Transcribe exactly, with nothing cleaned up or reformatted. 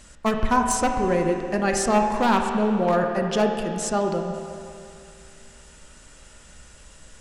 Our paths separated, and I saw Kraft no more and Judkins seldom.